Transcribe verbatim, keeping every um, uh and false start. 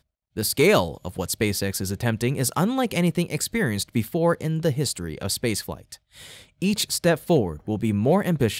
The scale of what SpaceX is attempting is unlike anything experienced before in the history of spaceflight. Each step forward will be more ambitious